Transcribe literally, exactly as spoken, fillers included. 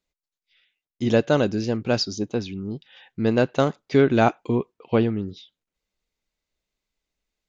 Il atteint la deuxième place aux États-Unis, mais n'atteint que la au Royaume-Uni.